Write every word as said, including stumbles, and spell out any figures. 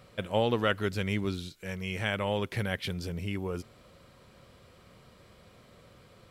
had all the records, and he was, and he had all the connections, and he was